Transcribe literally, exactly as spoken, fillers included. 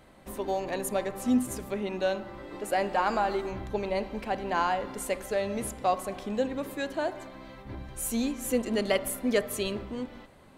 Die Lieferung eines Magazins zu verhindern, das einen damaligen prominenten Kardinal des sexuellen Missbrauchs an Kindern überführt hat? Sie sind in den letzten Jahrzehnten